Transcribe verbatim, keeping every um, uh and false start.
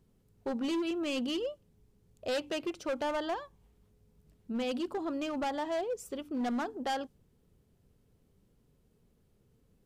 उबली हुई मैगी एक पैकेट छोटा वाला। मैगी को हमने उबाला है सिर्फ नमक डाल